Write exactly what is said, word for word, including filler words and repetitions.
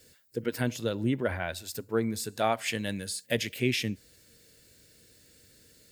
the potential that Libra has is to bring this adoption and this education